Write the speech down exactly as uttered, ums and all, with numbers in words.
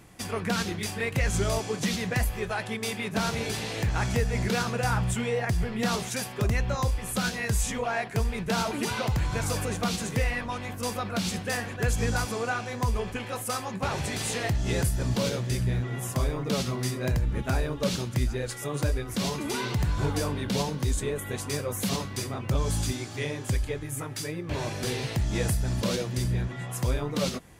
Drogami, beatmakerzy obudzili bestie takimi bitami. A kiedy gram rap, czuję jakbym miał wszystko. Nie do opisania jest siła, jaką mi dał hip-hop. Też o coś walczyć wiem, oni chcą zabrać ci ten, lecz nie dadzą rady, mogą tylko samo gwałcić się. Jestem bojownikiem, swoją drogą idę. Pytają dokąd idziesz, chcą żebym zwątpił. Mówią mi błądzisz, jesteś nierozsądny. Mam dość ich, wiem, że kiedyś zamknę im mordy. Jestem bojownikiem, swoją drogą